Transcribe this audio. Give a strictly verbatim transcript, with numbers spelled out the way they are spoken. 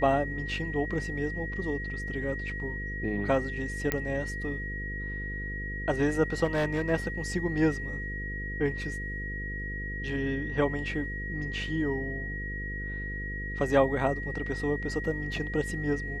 acabar mentindo ou pra si mesmo ou pros outros, tá ligado? Tipo, Sim. no caso de ser honesto, às vezes a pessoa não é nem honesta consigo mesma antes de realmente mentir ou fazer algo errado com outra pessoa, a pessoa tá mentindo pra si mesmo